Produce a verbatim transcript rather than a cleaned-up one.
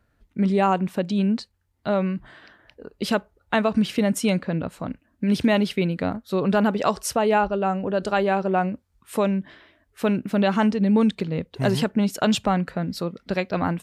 Milliarden verdient. Ähm, ich habe einfach mich finanzieren können davon. Nicht mehr, nicht weniger. So, und dann habe ich auch zwei Jahre lang oder drei Jahre lang von, von, von der Hand in den Mund gelebt. Mhm. Also ich habe mir nichts ansparen können, so direkt am Anfang.